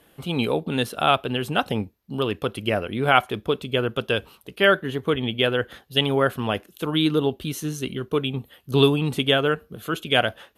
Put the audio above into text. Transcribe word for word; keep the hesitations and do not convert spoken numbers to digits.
You open this up and there's nothing really put together. You have to put together, but the, the characters you're putting together is anywhere from like three little pieces that you're putting, gluing together. But first you got to